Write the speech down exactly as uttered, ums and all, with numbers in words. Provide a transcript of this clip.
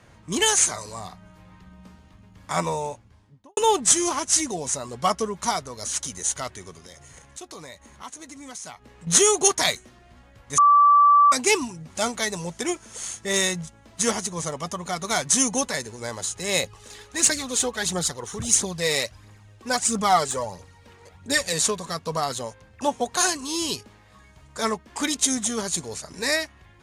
皆さんはあのどのじゅうはちごうさんのバトルカードが好きですかということで、ちょっとね集めてみました。じゅうごたいです。現段階で持ってる、えー、じゅうはちごうさんのバトルカードがじゅうごたいでございまして、で先ほど紹介しましたこの振袖夏バージョンでショートカットバージョンの他にあの栗中じゅうはちごうさんね、